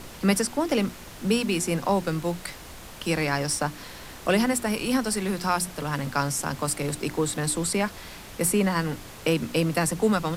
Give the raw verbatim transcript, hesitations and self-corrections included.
Mä itse asiassa kuuntelin B B C:n Open Book-kirjaa, jossa oli hänestä ihan tosi lyhyt haastattelu hänen kanssaan, koskee just ikuisuuden susia. Ja siinä hän ei, ei mitään sen kummempaa,